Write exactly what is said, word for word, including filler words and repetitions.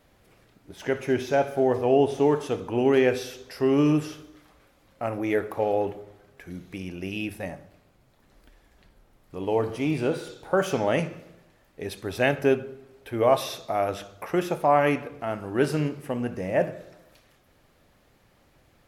The Scriptures set forth all sorts of glorious truths, and we are called to believe them. The Lord Jesus, personally, is presented to us as crucified and risen from the dead.